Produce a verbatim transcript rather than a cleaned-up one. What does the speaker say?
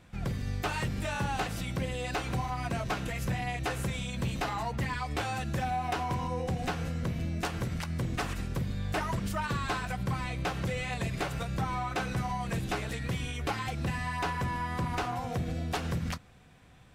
But does she really wanna, but can't stand to see me walk out the door? Don't try to fight the feeling, cause the thought alone is killing me right now.